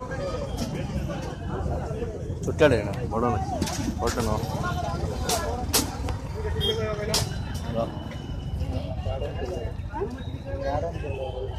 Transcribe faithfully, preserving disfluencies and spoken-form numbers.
ଛୋଟିଆଟେ ବଡ଼ ନାହିଁ ବଡ଼ଟେ ନୁହଁ